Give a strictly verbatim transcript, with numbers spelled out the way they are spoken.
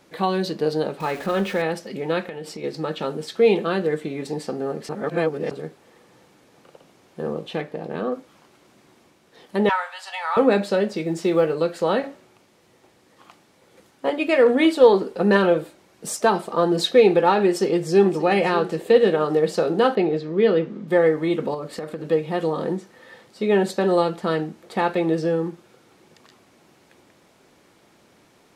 colors, it doesn't have high contrast. You're not going to see as much on the screen either if you're using something like Sora with Azure. And we'll check that out. And now we're visiting our own website so you can see what it looks like. And you get a reasonable amount of stuff on the screen, but obviously it's zoomed way out to fit it on there, so nothing is really very readable except for the big headlines. So you're going to spend a lot of time tapping to zoom.